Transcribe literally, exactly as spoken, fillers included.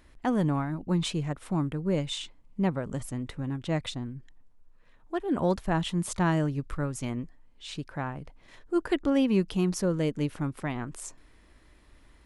Eleanor, when she had formed a wish, never listened to an objection. "What an old-fashioned style you prose in!" she cried. "Who could believe you came so lately from France?"